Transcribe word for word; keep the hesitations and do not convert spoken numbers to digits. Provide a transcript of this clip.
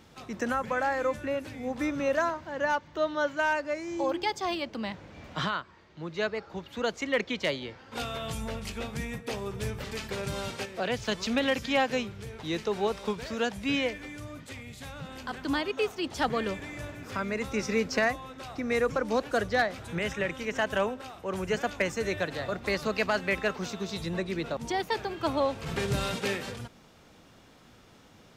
इतना बड़ा एरोप्लेन, वो भी मेरा। अरे अब तो मजा आ गई। और क्या चाहिए तुम्हें? हाँ, मुझे अब एक खूबसूरत सी लड़की चाहिए। अरे सच में लड़की आ गई, ये तो बहुत खूबसूरत भी है। अब तुम्हारी तीसरी इच्छा बोलो। हाँ, मेरी तीसरी इच्छा है कि मेरे ऊपर बहुत कर्जा है, मैं इस लड़की के साथ रहूं और मुझे सब पैसे देकर जाए और पैसों के पास बैठकर खुशी खुशी जिंदगी बिताऊं। जैसा तुम कहो।